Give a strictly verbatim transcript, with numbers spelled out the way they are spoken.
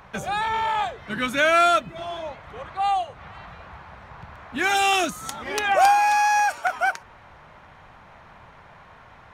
There goes in! Go! Go to goal! Yes! Yeah!